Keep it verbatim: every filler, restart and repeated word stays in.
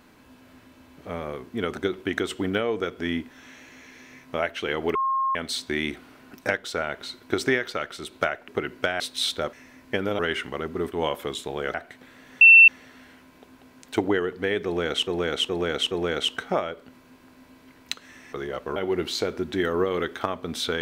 uh, you know, the, because we know that the, well, actually I would have against the x-axis, because the x-axis back, put it back step, and then operation, but I would have go off as the last back to where it made the last, the last, the last, the last cut for the upper. I would have set the D R O to compensate